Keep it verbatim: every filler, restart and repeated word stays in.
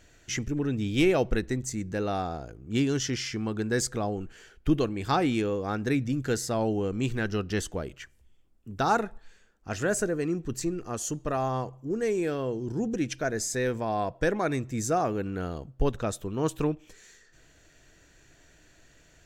Și în primul rând ei au pretenții de la ei înșiși și mă gândesc la un Tudor Mihai, Andrei Dincă sau Mihnea Georgescu aici. Dar aș vrea să revenim puțin asupra unei rubrici care se va permanentiza în podcastul nostru.